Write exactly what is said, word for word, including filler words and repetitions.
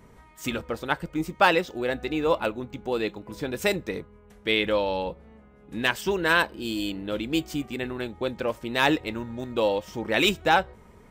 si los personajes principales hubieran tenido algún tipo de conclusión decente. Pero Nazuna y Norimichi tienen un encuentro final en un mundo surrealista,